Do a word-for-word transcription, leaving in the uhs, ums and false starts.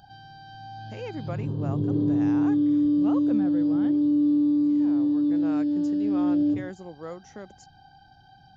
Hey everybody, welcome back. Welcome everyone. Yeah, we're gonna continue on Kara's little road trip